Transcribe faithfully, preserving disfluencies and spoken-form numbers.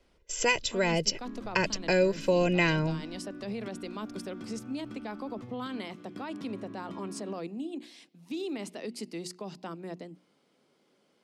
Set red at oh four now. Jos ette ole hirveästi matkustellut, siis miettikää koko planeetta. Kaikki mitä täällä on, se loi niin viimeistä yksityiskohtaa myöten